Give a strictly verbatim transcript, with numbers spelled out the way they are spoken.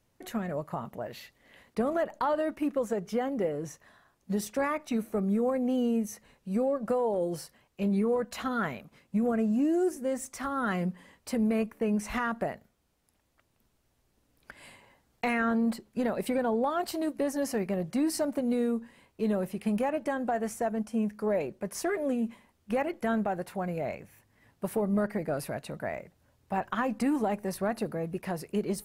trying to accomplish. Don't let other people's agendas distract you from your needs, your goals, and your time. You want to use this time to make things happen. And, you know, if you're going to launch a new business or you're going to do something new, you know, if you can get it done by the seventeenth, great. But certainly get it done by the twenty-eighth before Mercury goes retrograde. But I do like this retrograde because it is